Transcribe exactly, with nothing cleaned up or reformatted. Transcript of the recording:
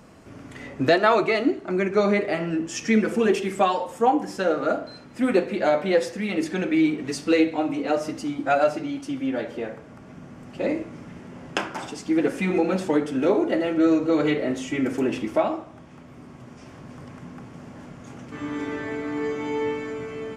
And then now again, I'm going to go ahead and stream the full H D file from the server through the P uh, P S three, and it's going to be displayed on the L C D, uh, L C D T V right here. Okay, let's just give it a few moments for it to load, and then we'll go ahead and stream the full H D file.